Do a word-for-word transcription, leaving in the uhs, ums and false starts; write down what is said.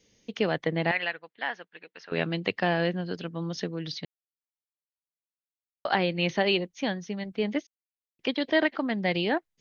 y que va a tener a largo plazo, porque pues obviamente cada vez nosotros vamos evolucionando en esa dirección, ¿sí me entiendes? Que yo te recomendaría